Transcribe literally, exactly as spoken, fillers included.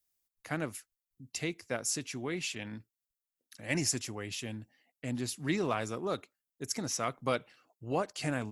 kind of take that situation, any situation, and just realize that, look, it's going to suck, but what can I